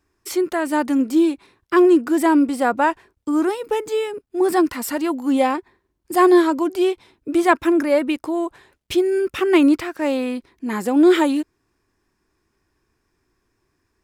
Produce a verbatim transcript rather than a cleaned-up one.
सिन्ता जादों दि आंनि गोजाम बिजाबआ ओरैबादि मोजां थासारियाव गैया, जानो हागौ दि बिजाब फानग्राया बेखौ फिन फान्नायनि थाखाय नाजावनो हायो।